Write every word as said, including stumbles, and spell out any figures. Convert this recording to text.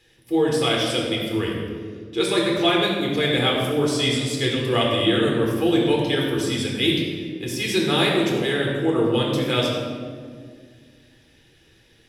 Forward slash seventy-three. Just like the climate, we plan to have four seasons scheduled throughout the year, and we're fully booked here for Season eight and Season nine, which will air in Quarter one two thousand